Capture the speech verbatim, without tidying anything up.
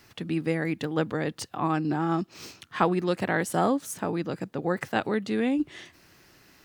to be very deliberate on uh, how we look at ourselves, how we look at the work that we're doing.